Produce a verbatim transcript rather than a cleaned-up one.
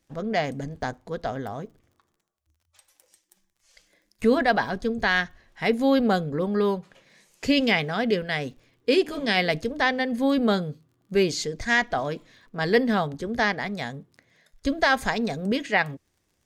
vấn đề bệnh tật của tội lỗi. Chúa đã bảo chúng ta hãy vui mừng luôn luôn. Khi Ngài nói điều này, ý của Ngài là chúng ta nên vui mừng vì sự tha tội mà linh hồn chúng ta đã nhận. Chúng ta phải nhận biết rằng